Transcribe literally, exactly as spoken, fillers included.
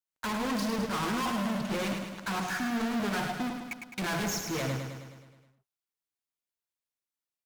arrosé par l'or bouquet, affluent de la Pouque et la Vespierre.